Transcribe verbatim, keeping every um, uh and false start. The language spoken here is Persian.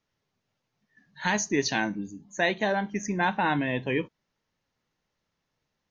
هست یه چند روزی. سعی کردم کسی نفهمه تا یه